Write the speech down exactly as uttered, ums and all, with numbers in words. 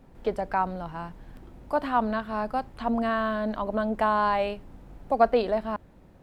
กิจกรรมเหรอคะก็ทำนะคะก็ทำงานออกกำลังกายปกติเลยค่ะ